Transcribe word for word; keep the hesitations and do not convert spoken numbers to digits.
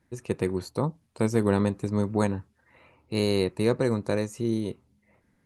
Es que te gustó, entonces seguramente es muy buena. Eh, te iba a preguntar es si